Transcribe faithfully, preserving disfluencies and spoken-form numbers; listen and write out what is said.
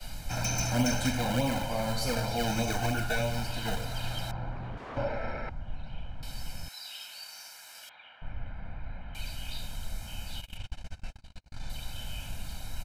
I'm at two point one require, so a whole another one hundred thousand to go.